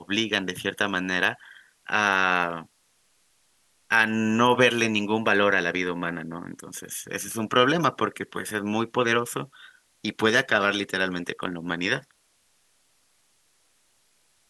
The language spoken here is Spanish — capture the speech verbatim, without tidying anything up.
obligan de cierta manera a, a no verle ningún valor a la vida humana, ¿no? Entonces, ese es un problema porque pues es muy poderoso y puede acabar literalmente con la humanidad.